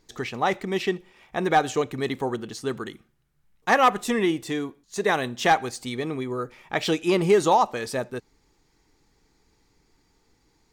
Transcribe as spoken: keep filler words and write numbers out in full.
Christian Life Commission, and the Baptist Joint Committee for Religious Liberty. I had an opportunity to sit down and chat with Stephen. We were actually in his office at the